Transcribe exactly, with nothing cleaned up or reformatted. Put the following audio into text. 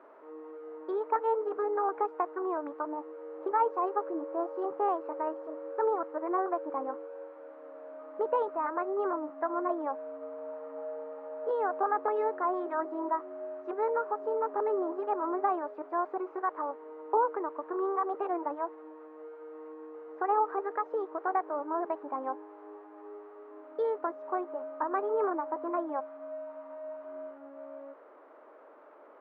いい加減自分の犯した罪を認め、被害者遺族に誠心誠意謝罪し、罪を償うべきだよ。見ていてあまりにもみっともないよ。いい大人というかいい老人が、自分の保身のために意地でも無罪を主張する姿を、多くの国民が見てるんだよ。それを恥ずかしいことだと思うべきだよ。いい年こいて、あまりにも情けないよ。